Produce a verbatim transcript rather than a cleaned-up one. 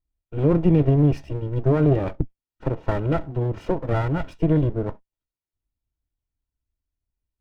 L'ordine dei misti individuali è farfalla, dorso, rana, stile libero.